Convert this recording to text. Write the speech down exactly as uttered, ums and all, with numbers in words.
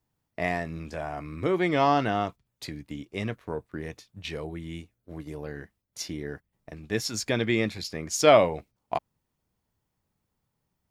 And um, moving on up to the inappropriate Joey Wheeler tier. And this is going to be interesting. So,